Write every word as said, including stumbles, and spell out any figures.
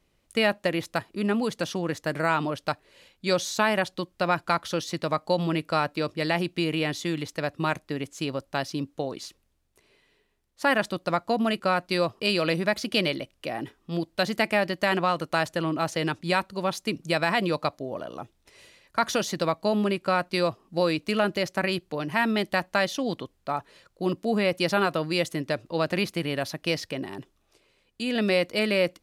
teatterista ynnä muista suurista draamoista, jos sairastuttava, kaksoissitova kommunikaatio ja lähipiiriään syyllistävät marttyyrit siivottaisiin pois. Sairastuttava kommunikaatio ei ole hyväksi kenellekään, mutta sitä käytetään valtataistelun aseena jatkuvasti ja vähän joka puolella. Kaksoissitova kommunikaatio voi tilanteesta riippuen hämmentää tai suututtaa, kun puheet ja sanaton viestintä ovat ristiriidassa keskenään. Ilmeet, eleet